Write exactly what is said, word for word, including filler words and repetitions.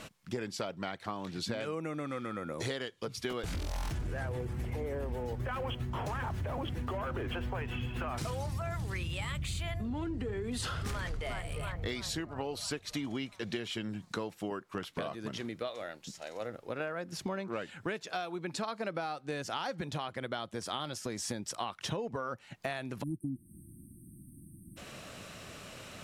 get inside Matt Collins' head. No, no, no, no, no, no, no. Hit it. Let's do it. That was terrible. That was crap. That was garbage. This place sucks. Overreaction Mondays. Monday. Monday. A Super Bowl sixty-week edition. Go for it, Chris Brockman. Do the Jimmy Butler. I'm just like, what did, what did I write this morning? Right. Rich, uh, we've been talking about this. I've been talking about this, honestly, since October. And the